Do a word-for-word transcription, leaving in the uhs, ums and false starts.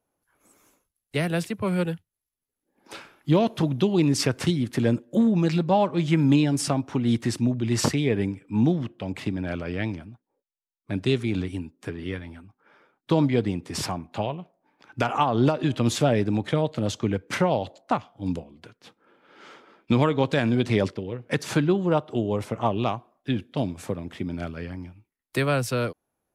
Ja, lad os lige prøve at høre det. Jag tog då initiativ till en omedelbar och gemensam politisk mobilisering mot de kriminella gängen. Men det ville inte regeringen. De bjöd in till samtal där alla utom Sverigedemokraterna skulle prata om våldet. Nu har det gått ännu ett helt år. Ett förlorat år för alla utom för de kriminella gängen. Det var alltså